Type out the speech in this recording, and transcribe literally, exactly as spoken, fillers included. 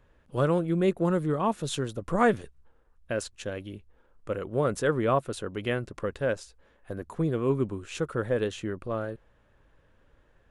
"Why don't you make one of your officers the private?" asked Shaggy. But at once every officer began to protest, and the Queen of Oogaboo shook her head as she replied,